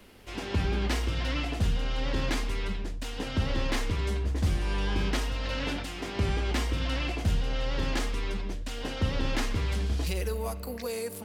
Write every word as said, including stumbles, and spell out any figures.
Here to walk away from